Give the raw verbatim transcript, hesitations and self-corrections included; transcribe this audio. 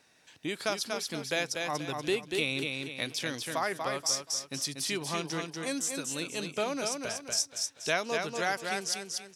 New customers can bet on the big game and turn five bucks into two hundred instantly in bonus bets. Download the DraftKings